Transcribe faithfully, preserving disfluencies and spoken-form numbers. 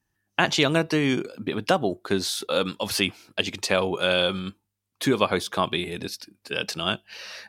Actually, I'm going to do a bit of a double because um, obviously, as you can tell, um, two of our hosts can't be here this, uh, tonight.